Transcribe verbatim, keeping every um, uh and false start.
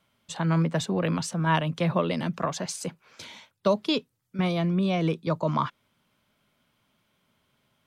Sehän on mitä suurimmassa määrin kehollinen prosessi. Toki meidän mieli joko